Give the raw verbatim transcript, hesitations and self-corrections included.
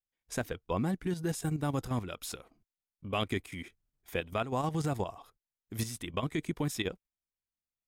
Ça fait pas mal plus de scènes dans votre enveloppe, ça. Banque Q. Faites valoir vos avoirs. Visitez banque q point c a.